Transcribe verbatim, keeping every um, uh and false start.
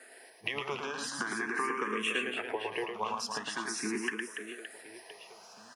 Due to this, the Electoral Commission appointed one special seat